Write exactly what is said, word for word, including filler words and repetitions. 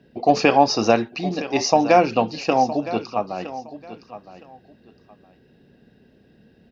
aux conférences alpines et s'engage dans différents groupes de travail.